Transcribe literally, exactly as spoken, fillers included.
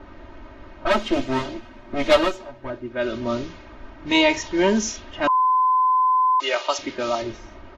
All children, regardless of their development, may experience challenges when they are hospitalized.